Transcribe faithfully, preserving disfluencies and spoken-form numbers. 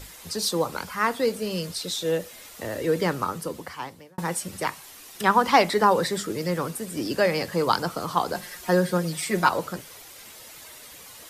支持我嘛，他最近其实呃有点忙，走不开，没办法请假。然后他也知道我是属于那种自己一个人也可以玩得很好的，他就说你去吧，我可能